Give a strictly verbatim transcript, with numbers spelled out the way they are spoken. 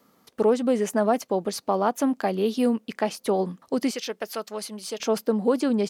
з просьбай заснаваць побач з палацам калегіум і касцёл. У тысяча пятьсот восемьдесят шостым годзе ў